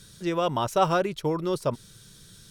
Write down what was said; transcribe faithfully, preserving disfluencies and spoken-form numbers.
જેવા માંસાહારી છોડનો સમાવેશ